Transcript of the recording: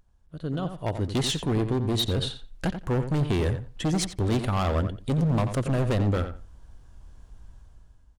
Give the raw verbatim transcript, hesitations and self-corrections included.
But enough of the disagreeable business that brought me here to this bleak island in the month of November.